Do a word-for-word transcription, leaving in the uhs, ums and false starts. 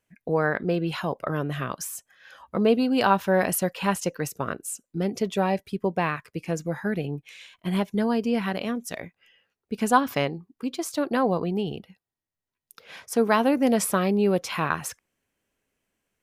or maybe help around the house. Or maybe we offer a sarcastic response meant to drive people back because we're hurting and have no idea how to answer, because often we just don't know what we need. So rather than assign you a task